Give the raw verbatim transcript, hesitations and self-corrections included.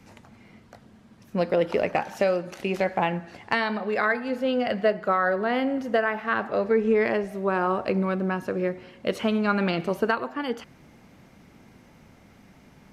Look really cute like that. So these are fun. Um, we are using the garland that I have over here as well. Ignore the mess over here. It's hanging on the mantle. So that will kind of